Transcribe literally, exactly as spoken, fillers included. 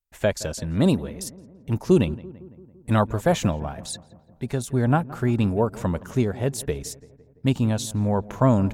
affects us in many ways, including in our professional lives, because we are not creating work from a clear headspace, making us more prone